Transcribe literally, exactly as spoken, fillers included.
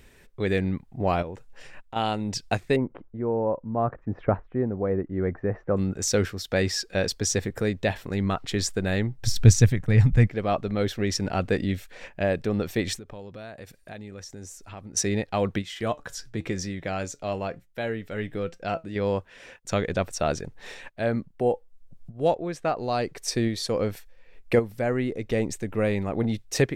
within Wild. And I think your marketing strategy and the way that you exist on the social space uh, specifically definitely matches the name. Specifically, I'm thinking about the most recent ad that you've uh, done that features the polar bear. If any listeners haven't seen it, I would be shocked, because you guys are like very, very good at your targeted advertising. Um, but what was that like to sort of go very against the grain? Like when you typically